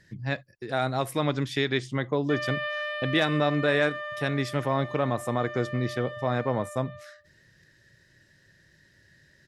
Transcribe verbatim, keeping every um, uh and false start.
He, yani asıl amacım şehir değiştirmek olduğu için bir yandan da eğer kendi işimi falan kuramazsam, arkadaşımla işe falan yapamazsam